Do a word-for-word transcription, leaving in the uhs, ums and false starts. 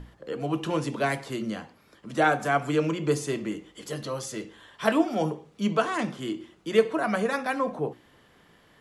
mu butunzi bwa Kenya byavuye muri B C B ivyo byose hari umuntu ibanki irekura amahera ngana uko